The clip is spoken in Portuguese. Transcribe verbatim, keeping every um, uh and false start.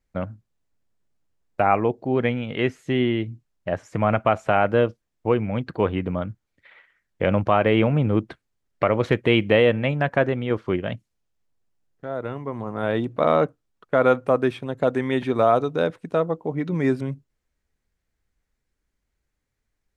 Não. Tá loucura, hein? Esse, essa semana passada foi muito corrido, mano. Eu não parei um minuto. Para você ter ideia, nem na academia eu fui, velho. Caramba, mano. Aí pra o cara tá deixando a academia de lado, deve que tava corrido mesmo, hein?